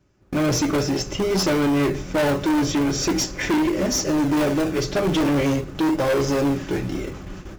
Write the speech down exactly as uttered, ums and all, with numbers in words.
Number sequence is T seven eight four two zero six three S and the date of birth is twelfth January two thousand twenty-eight.